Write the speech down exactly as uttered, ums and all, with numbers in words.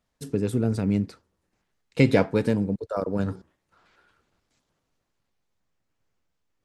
después de su lanzamiento, que ya puede tener un computador bueno.